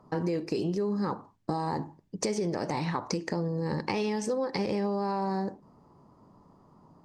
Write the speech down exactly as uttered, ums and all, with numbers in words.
Điều kiện du học ờ, cho trình độ đại học thì cần ờ, ai eo đúng không? ai eo ờ,